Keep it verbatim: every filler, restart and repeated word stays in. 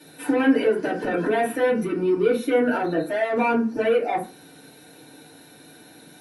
One is the progressive diminution of the Farallon plate of